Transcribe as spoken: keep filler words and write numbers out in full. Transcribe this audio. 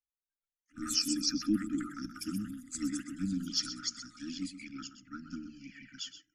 La sol·licitud d'organització s'ha de tenir un inicial estratègic i desenvolupament de unificació.